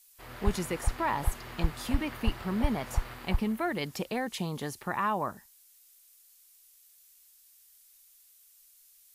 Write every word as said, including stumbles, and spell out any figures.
which is expressed in cubic feet per minute and converted to air changes per hour.